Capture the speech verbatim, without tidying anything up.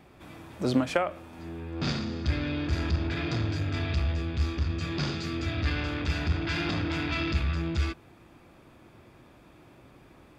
This is my shot.